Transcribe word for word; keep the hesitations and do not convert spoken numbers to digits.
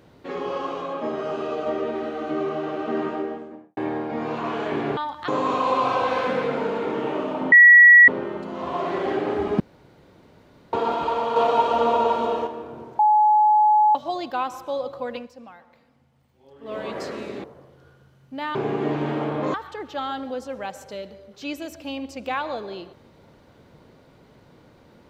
The Holy Gospel according to Mark. Glory to you. Now, after John was arrested, Jesus came to Galilee.